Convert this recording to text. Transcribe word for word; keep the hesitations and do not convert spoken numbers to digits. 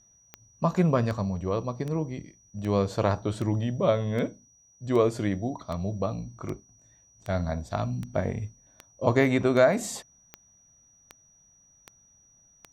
Makin banyak kamu jual, makin rugi. Jual seratus rugi banget, jual seribu kamu bangkrut. Jangan sampai. Oke gitu guys.